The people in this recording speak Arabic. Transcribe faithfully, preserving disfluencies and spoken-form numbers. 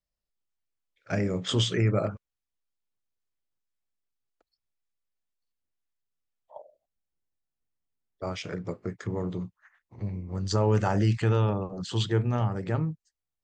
ايوه، بصوص ايه بقى؟ بعشق البابريكا برضو. مم، ونزود عليه كده صوص جبنة على جنب.